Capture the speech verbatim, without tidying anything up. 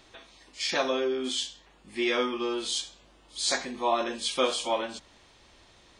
cellos, violas, second violins, first violins.